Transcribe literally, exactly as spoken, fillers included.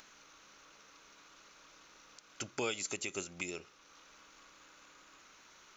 тупая дискотека сбер